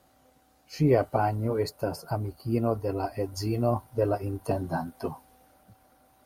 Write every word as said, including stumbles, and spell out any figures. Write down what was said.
Ŝia panjo estas amikino de la edzino de la intendanto.